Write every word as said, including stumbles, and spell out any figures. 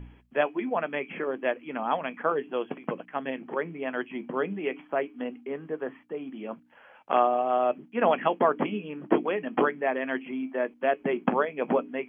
that we want to make sure that, you know, I want to encourage those people to come in, bring the energy, bring the excitement into the stadium, uh, you know, and help our team to win and bring that energy that, that they bring of what makes